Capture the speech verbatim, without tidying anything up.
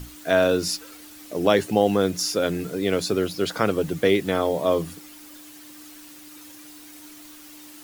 as life moments, and you know, so there's there's kind of a debate now of